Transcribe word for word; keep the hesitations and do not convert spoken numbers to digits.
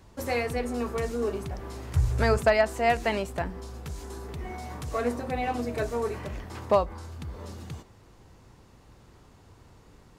¿Qué te gustaría hacer si no fueras futbolista? Me gustaría ser tenista. ¿Cuál es tu género musical favorito? Pop.